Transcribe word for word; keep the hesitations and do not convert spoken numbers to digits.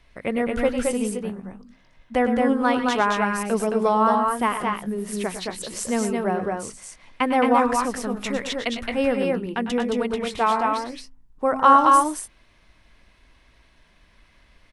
in her pretty sitting room. Their moonlight drives over long, satin smooth stretches of snowy roads, and their walks home from church and prayer meeting under the winter stars were all